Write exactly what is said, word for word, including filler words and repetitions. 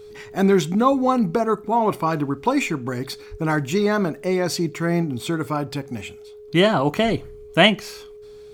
And there's no one better qualified to replace your brakes than our G M and A S E trained and certified technicians. Yeah, okay. Thanks.